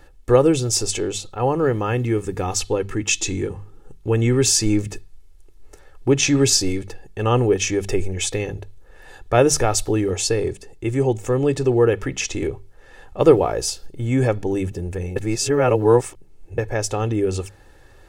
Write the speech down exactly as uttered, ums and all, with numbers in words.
Brothers and sisters, I want to remind you of the gospel I preached to you, when you received, which you received, and on which you have taken your stand. By this gospel you are saved, if you hold firmly to the word I preached to you. Otherwise, you have believed in vain. I passed on to you as a